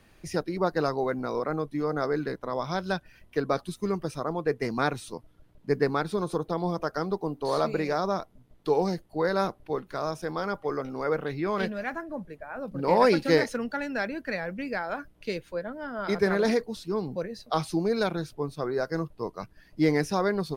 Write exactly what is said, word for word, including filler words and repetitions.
iniciativa que la gobernadora nos dio en Abel de trabajarla, que el Back to School lo empezáramos desde marzo. Desde marzo nosotros estamos atacando con todas sí. las brigadas, dos escuelas por cada semana, por las nueve regiones. Y no era tan complicado, porque no, era cuestión de hacer un calendario y crear brigadas que fueran a... Y a tener la ejecución, por eso. Asumir la responsabilidad que nos toca. Y en esa vez nosotros